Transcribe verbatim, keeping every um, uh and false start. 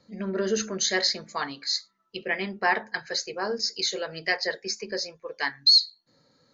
Nombrosos concerts simfònics, i prenent part en festivals i solemnitats artístiques importants.